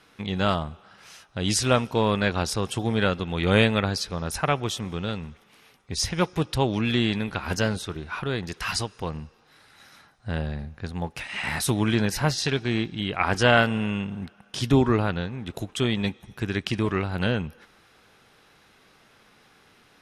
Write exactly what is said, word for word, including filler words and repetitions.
이나 이슬람권에 가서 조금이라도 뭐 여행을 하시거나 살아보신 분은 새벽부터 울리는 그 아잔 소리 하루에 이제 다섯 번, 예, 그래서 뭐 계속 울리는, 사실 그 이 아잔 기도를 하는, 곡조에 있는 그들의 기도를 하는